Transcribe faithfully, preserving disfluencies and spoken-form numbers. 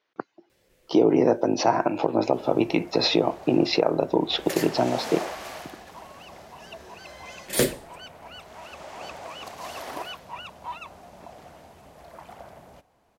Qui hauria de pensar en formes d'alfabetització inicial d'adults utilitzant les TIC?